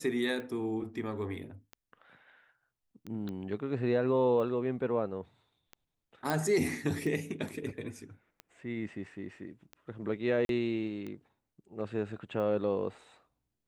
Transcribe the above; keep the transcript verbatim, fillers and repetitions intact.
sería tu última comida? Mm, yo creo que sería algo, algo bien peruano. Ah, sí, ok, ok, buenísimo. Sí, sí, sí, sí. Por ejemplo, aquí hay, no sé si has escuchado de los